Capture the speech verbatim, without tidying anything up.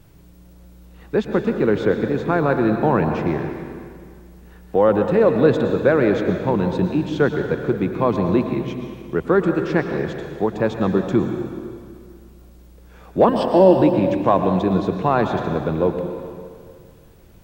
This particular circuit is highlighted in orange here. For a detailed list of the various components in each circuit that could be causing leakage, refer to the checklist for test number two. Once all leakage problems in the supply system have been located,